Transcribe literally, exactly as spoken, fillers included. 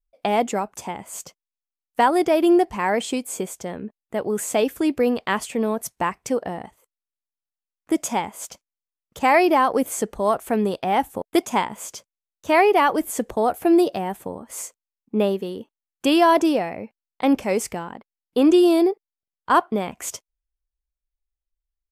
airdrop test, validating the parachute system that will safely bring astronauts back to Earth. The test, carried out with support from the Air Force. The test, carried out with support from the Air Force, Navy, D R D O, and Coast Guard. Indian. Up next.